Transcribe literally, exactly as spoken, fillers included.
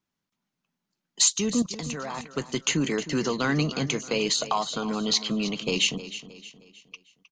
Students interact with the tutor through the learning interface, also known as communication.